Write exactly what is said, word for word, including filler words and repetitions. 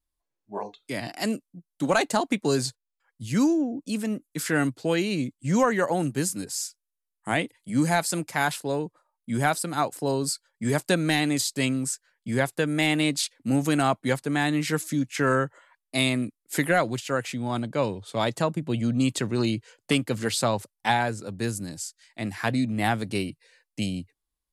world. Yeah. And what I tell people is, you, even if you're an employee, you are your own business, right? You have some cash flow. You have some outflows. You have to manage things. You have to manage moving up. You have to manage your future and figure out which direction you want to go. So I tell people you need to really think of yourself as a business and how do you navigate the